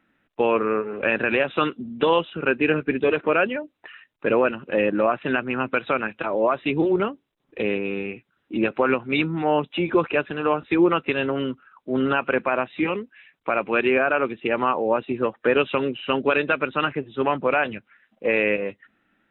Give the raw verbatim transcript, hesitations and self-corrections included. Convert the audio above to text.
por en realidad son dos retiros espirituales por año, pero bueno, eh, lo hacen las mismas personas. Está Oasis uno, eh, y después los mismos chicos que hacen el Oasis uno tienen un, una preparación para poder llegar a lo que se llama Oasis dos, pero son son cuarenta personas que se suman por año. Eh,